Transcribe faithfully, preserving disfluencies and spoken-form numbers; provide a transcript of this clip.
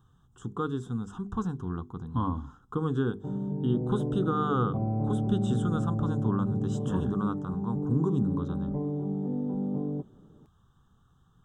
주가 지수는 삼 퍼센트 올랐거든요. 어. 그러면 이제 이 코스피가 코스피 지수는 삼 퍼센트 올랐는데 시총이 네. 늘어났다는 건 공급이 는 거잖아요.